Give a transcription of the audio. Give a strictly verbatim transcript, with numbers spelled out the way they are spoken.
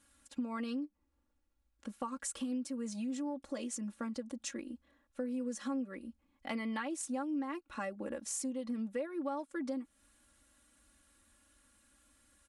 Next morning, the fox came to his usual place in front of the tree, for he was hungry, and a nice young magpie would have suited him very well for dinner.